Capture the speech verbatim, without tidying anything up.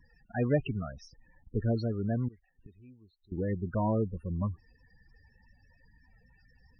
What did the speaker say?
I recognized, because I remembered that he was to wear the garb of a monk.